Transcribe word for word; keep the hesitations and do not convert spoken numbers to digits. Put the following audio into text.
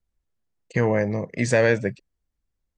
Qué bueno. ¿Y sabes de qué?